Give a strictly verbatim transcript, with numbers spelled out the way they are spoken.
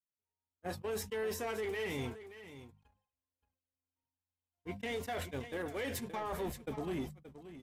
That's one scary sounding name. We can't touch them. They're way too powerful for the police.